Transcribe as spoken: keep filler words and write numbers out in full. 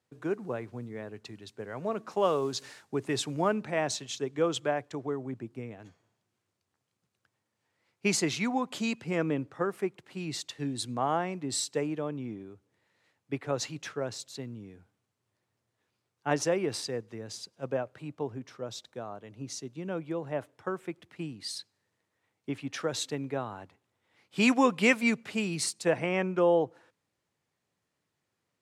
a good way when your attitude is better. I want to close with this one passage that goes back to where we began. He says, you will keep him in perfect peace whose mind is stayed on you because he trusts in you. Isaiah said this about people who trust God. And he said, you know, you'll have perfect peace if you trust in God. He will give you peace to handle